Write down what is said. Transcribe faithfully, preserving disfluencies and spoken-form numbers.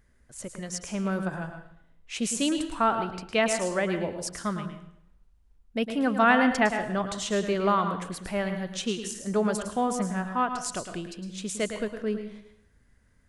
A sickness came over her. She seemed partly to guess already what was coming. Making a violent effort not to show the alarm which was paling her cheeks and almost causing her heart to stop beating, she said quickly,